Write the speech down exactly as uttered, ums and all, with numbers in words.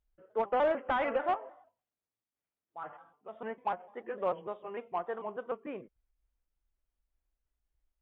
Total টাই দেখো পাঁচ দশমিক পাঁচ থেকে দশ দশমিক পাঁচের মধ্যে তো তিন।